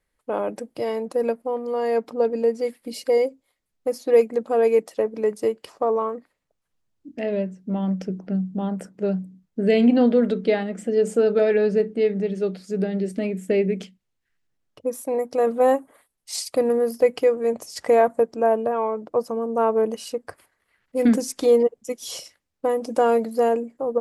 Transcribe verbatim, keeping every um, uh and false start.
Artık yani telefonla yapılabilecek bir şey ve sürekli para getirebilecek falan. Evet, mantıklı, mantıklı. Zengin olurduk yani kısacası böyle özetleyebiliriz otuz yıl öncesine gitseydik. Kesinlikle ve ş- günümüzdeki vintage kıyafetlerle o, o zaman daha böyle şık vintage giyinirdik. Bence daha güzel